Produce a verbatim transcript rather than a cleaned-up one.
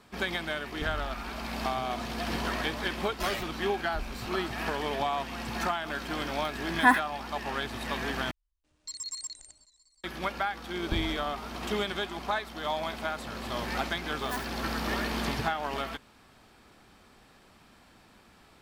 Thinking that if we had a, um, it, it put most of the Buell guys to sleep for a little while, trying their two into ones. We missed out on a couple races because we ran. We went back to the uh, two individual pikes, we all went faster. So I think there's a some power left.